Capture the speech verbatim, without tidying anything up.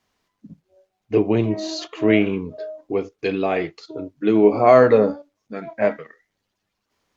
The wind screamed with delight and blew harder than ever.